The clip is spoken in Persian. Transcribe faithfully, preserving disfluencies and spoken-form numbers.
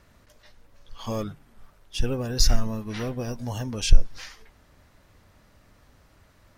حال چرا برای سرمایه‌گذار باید مهم باشد؟